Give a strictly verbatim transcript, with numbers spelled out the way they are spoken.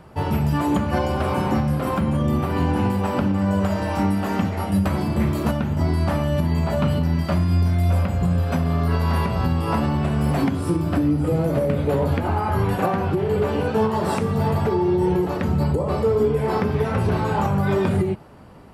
Quando eu ia viajar